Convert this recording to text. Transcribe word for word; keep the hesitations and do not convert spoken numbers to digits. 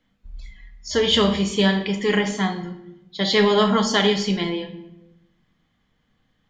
Soy yo, oficial, que estoy rezando. Ya llevo dos rosarios y medio.